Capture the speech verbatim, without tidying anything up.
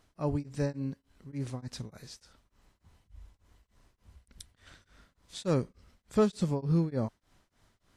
are we then revitalized? So, first of all, who we are.